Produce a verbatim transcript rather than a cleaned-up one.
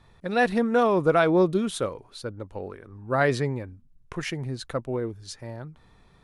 "And let him know that I will do so," said Napoleon, rising and pushing his cup away with his hand.